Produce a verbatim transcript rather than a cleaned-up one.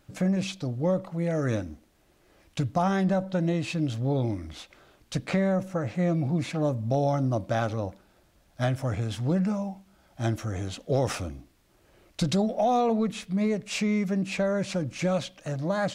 finish the work we are in, to bind up the nation's wounds, to care for him who shall have borne the battle, and for his widow and for his orphan, to do all which may achieve and cherish a just and lasting